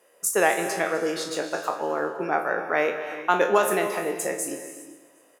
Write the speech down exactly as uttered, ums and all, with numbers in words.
to that intimate relationship, the couple or whomever, right? Um, it wasn't intended to exceed